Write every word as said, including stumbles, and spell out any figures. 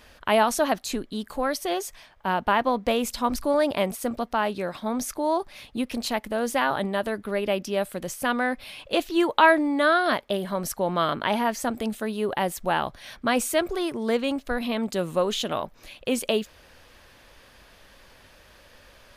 I also have two e-courses, uh, Bible-based homeschooling and Simplify Your Homeschool. You can check those out. Another great idea for the summer. If you are not a homeschool mom, I have something for you as well. My Simply Living for Him devotional is a